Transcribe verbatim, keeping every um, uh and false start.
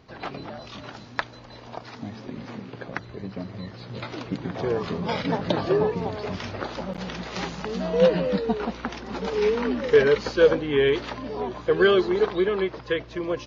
Okay, that's seventy-eight. And really, we don't, we don't need to take too much